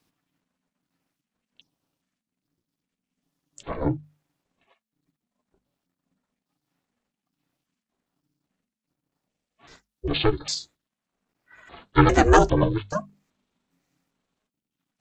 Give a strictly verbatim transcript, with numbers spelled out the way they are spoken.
Claro. Los cerdos. ¿El Eternauta lo has visto?